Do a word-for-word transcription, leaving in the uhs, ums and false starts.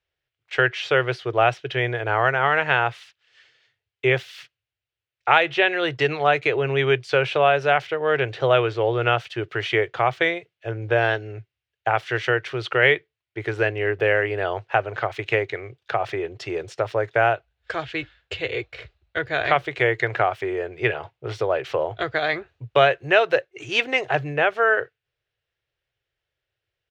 church service would last between an hour and an hour and a half. If I generally didn't like it when we would socialize afterward until I was old enough to appreciate coffee. And then after church was great because then you're there, you know, having coffee cake and coffee and tea and stuff like that. Coffee cake. Okay. Coffee cake and coffee and, you know, it was delightful. Okay. But no, the evening, I've never...